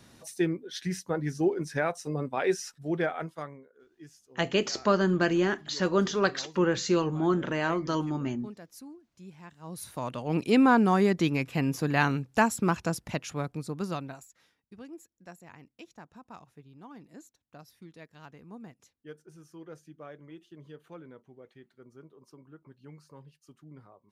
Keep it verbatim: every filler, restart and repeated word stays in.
Trotzdem schließt man die so ins Herz und man weiß, wo der Anfang ist. Aquests poden variar segons l'exploració al món real del Moment. Und dazu die Herausforderung, immer neue Dinge kennenzulernen. Das macht das Patchworken so besonders. Übrigens, dass er ein echter Papa auch für die Neuen ist, das fühlt er gerade im Moment. Jetzt ist es so, dass die beiden Mädchen hier voll in der Pubertät drin sind und zum Glück mit Jungs noch nichts zu tun haben.